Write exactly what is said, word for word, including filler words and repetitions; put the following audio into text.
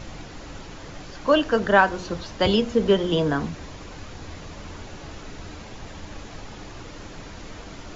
Сколько градусов в столице Берлина?